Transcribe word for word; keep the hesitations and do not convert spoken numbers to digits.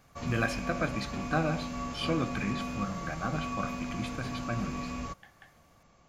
De las etapas disputadas, solo tres fueron ganadas por ciclistas españoles.